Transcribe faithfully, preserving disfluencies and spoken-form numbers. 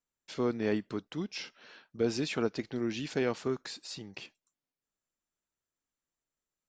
iPhone et iPod Touch, basés sur la technologie Firefox Sync.